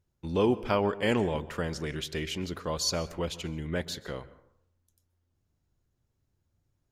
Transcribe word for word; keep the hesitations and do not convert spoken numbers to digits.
Low-power analog translator stations across southwestern New Mexico.